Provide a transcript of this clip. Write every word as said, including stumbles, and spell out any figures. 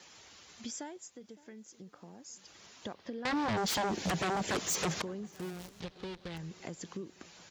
Besides the difference in cost, Doctor Lam mentioned the benefits of going through the program as a group.